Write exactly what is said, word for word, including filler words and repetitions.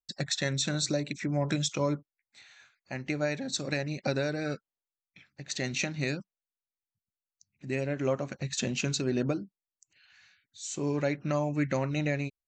extensions, like if you want to install antivirus or any other uh, extension here, there are a lot of extensions available. So right now we don't need any